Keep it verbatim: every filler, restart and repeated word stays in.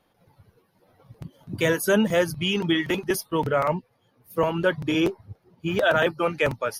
Kelson has been building this program from the day he arrived on campus.